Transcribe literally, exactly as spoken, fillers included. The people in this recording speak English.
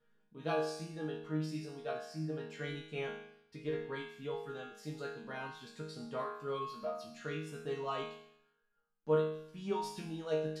We got to see them in preseason. We got to see them in training camp to get a great feel for them. It seems like the Browns just took some dart throws about some traits that they like. But it feels to me like the